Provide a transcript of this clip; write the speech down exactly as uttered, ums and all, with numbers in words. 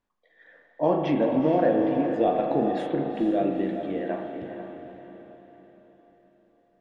Oggi la dimora è utilizzata come struttura alberghiera.